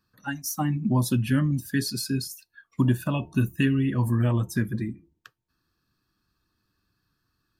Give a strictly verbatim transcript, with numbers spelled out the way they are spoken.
Einstein was a German physicist who developed the theory of relativity.